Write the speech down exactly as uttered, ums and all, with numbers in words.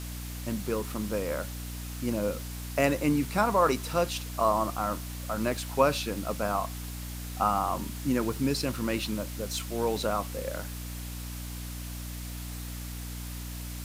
and build from there. You know, and and you've kind of already touched on our our next question about um, you know, with misinformation that that swirls out there.